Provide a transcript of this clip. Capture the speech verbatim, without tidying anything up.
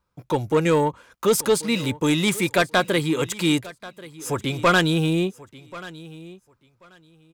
कंपन्यो कसकसली लिपयल्ली फी काडटात रे ही अचकीत. फटिंगपणां न्ही हीं?